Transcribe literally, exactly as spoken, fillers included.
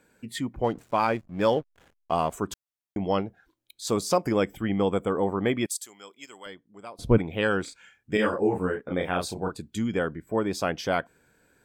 two point five mil uh, for twenty-one. So something like three mil that they're over. Maybe it's two mil. Either way, without splitting hairs, they are over it, and they have some work to do there before they sign Shaq.